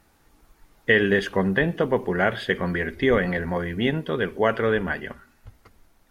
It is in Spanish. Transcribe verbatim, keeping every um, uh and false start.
El descontento popular se convirtió en el Movimiento del Cuatro de Mayo.